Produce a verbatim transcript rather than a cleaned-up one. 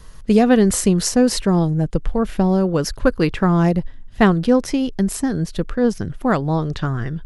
The evidence seemed so strong that the poor fellow was quickly tried, found guilty, and sentenced to prison for a long time.